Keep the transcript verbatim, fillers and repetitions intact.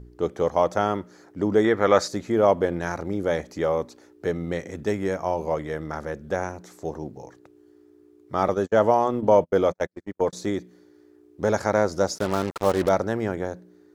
دکتر حاتم لوله پلاستیکی را به نرمی و احتیاط به معده آقای مودت فرو برد. مرد جوان با بلا تکلیفی پرسید: بالاخره از دست من کاری بر نمی آید؟